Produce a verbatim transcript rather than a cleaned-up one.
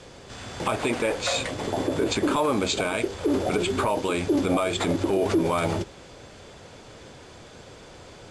I think that's, that's a common mistake, but it's probably the most important one.